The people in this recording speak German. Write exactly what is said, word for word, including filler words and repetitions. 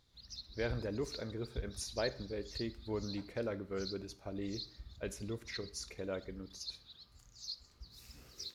Während der Luftangriffe im Zweiten Weltkrieg wurden die Kellergewölbe des Palais als Luftschutzkeller genutzt.